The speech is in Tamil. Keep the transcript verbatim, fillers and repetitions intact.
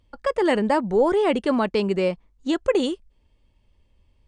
பக்கத்துல இருந்தா போரே அடிக்க மாட்டேங்குதே, எப்படி?